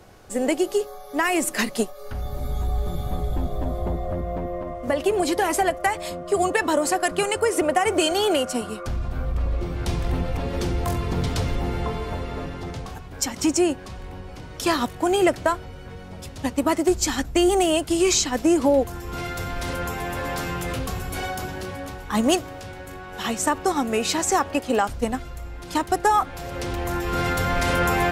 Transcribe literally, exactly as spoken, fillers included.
जिंदगी की, ना इस घर की। बल्कि मुझे तो ऐसा लगता है कि उन पे भरोसा करके उन्हें कोई जिम्मेदारी देनी ही नहीं चाहिए। चाची जी, क्या आपको नहीं लगता कि प्रतिभा दीदी चाहती ही नहीं है कि ये शादी हो? आई I मीन mean, भाई साहब तो हमेशा से आपके खिलाफ थे ना, क्या पता